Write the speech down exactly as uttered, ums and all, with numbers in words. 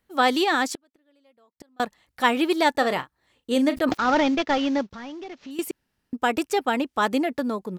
വലിയ ആശുപത്രികളിലെ ഡോക്ടർമാർ കഴിവില്ലാത്തവരാ, എന്നിട്ടും അവർ എൻറെ കയ്യിന്ന് ഭയങ്കര ഫീസ് പഠിച്ച പണി പതിനെട്ടും നോക്കുന്നു.